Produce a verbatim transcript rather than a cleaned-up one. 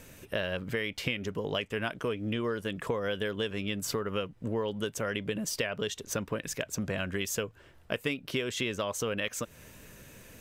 uh, very tangible. Like, they're not going newer than Korra. They're living in sort of a world that's already been established at some point. It's got some boundaries. So I think Kyoshi is also an excellent